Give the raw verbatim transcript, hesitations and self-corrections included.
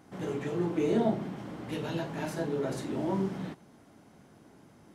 Pero yo lo veo, que va a la casa de oración,